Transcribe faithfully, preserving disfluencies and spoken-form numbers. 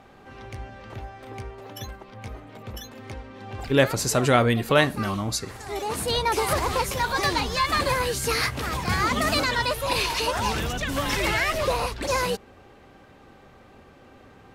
E Lefa, você sabe jogar bem de flare? Não, não sei.